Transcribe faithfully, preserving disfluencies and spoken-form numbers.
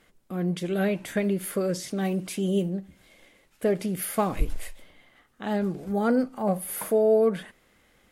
on July twenty-first, nineteen thirty-five. I'm one of four